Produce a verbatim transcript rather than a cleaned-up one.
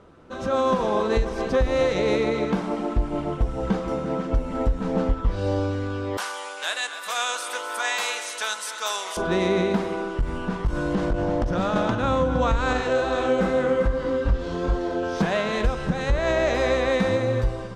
Told its tale. Then at first the face turns ghostly, turn a wider